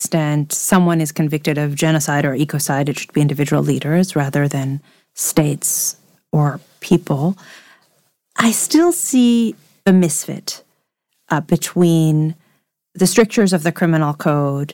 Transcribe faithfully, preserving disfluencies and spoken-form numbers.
extent someone is convicted of genocide or ecocide, it should be individual leaders rather than states or people. I still see a misfit uh, between the strictures of the criminal code